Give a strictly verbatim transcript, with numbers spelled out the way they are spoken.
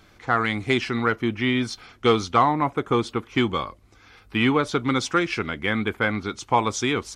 carrying Haitian refugees goes down off the coast of Cuba. The U S administration again defends its policy of